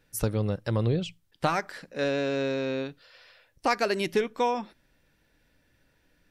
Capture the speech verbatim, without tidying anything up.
Stawione. Emanujesz? Tak, yy, tak, ale nie tylko.